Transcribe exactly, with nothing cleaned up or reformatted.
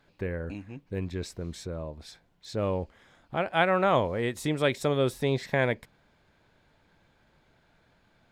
there mm-hmm. than just themselves. So I, I don't know. It seems like some of those things kind of